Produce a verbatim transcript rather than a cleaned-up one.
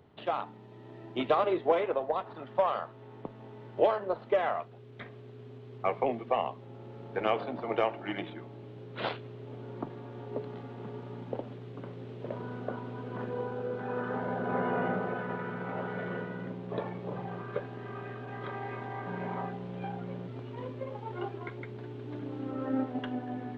Shop. He's on his way to the Watson farm. Warn the Scarab. I'll phone the farm. Then I'll send someone down to release you.